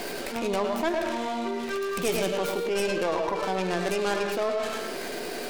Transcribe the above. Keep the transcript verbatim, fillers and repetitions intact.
Inovca, kde sme postupili do Kokalina Drimaricov.